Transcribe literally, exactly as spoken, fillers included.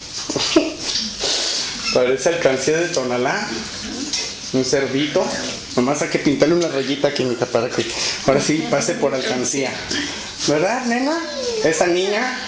Parece alcancía de Tonalá. Un cerdito. Nomás hay que pintarle una rayita aquí, mija, para que ahora sí pase por alcancía. ¿Verdad, nena? Esa niña